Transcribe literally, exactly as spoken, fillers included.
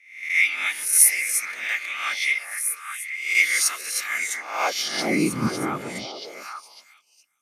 Give yourself the time to watch.